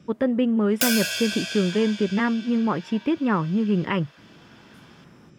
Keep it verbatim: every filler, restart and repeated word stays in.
một tân binh mới gia nhập trên thị trường game Việt Nam nhưng mọi chi tiết nhỏ như hình ảnh,